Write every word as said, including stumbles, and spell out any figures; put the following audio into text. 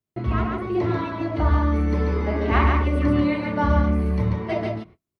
The cat is behind the box. The cat is near the box.